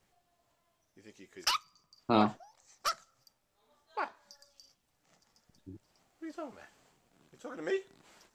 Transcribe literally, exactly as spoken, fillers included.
You think you could? Huh? What? What are you talking about? You talking to me?